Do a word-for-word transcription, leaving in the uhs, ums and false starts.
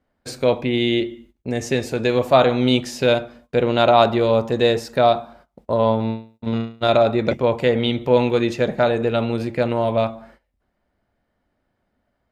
scopi, nel senso devo fare un mix per una radio tedesca o una radio tipo che mi impongo di cercare della musica nuova